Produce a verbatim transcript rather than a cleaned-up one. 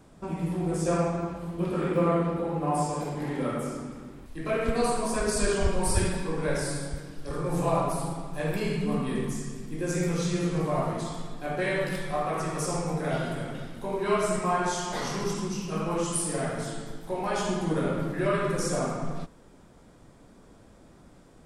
e divulgação do território como nossa prioridade. E para que o nosso Conselho seja um conselho de progresso, renovado, amigo do ambiente e das energias renováveis, aberto à participação democrática, com melhores e mais justos apoios sociais, com mais cultura, melhor educação,